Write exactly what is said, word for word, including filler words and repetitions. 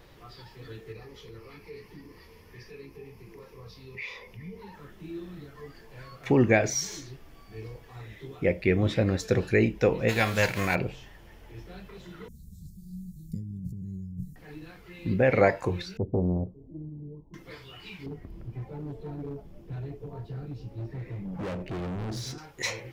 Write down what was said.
Pasa que reiteramos el arranque de Tour. Este veinte veinticuatro ha sido muy atractivo y full gas. Y aquí vemos a nuestro crédito Egan Bernal. Berracos. Y aquí vemos